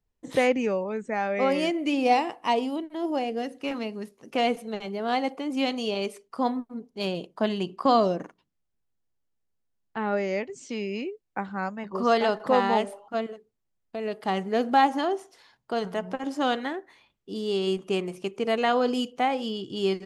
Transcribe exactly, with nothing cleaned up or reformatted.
serio, o sea, a Hoy ver. en día hay unos juegos que me gust- que es- me han llamado la atención y es con, eh, con licor. A ver, sí, ajá, me gusta. Colocas, ¿Cómo? col- colocas los vasos con otra Ajá. persona y tienes que tirar la bolita y, y